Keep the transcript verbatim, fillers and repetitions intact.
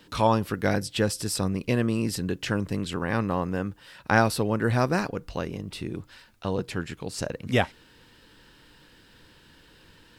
calling for God's justice on the enemies and to turn things around on them. I also wonder how that would play into a liturgical setting. Yeah.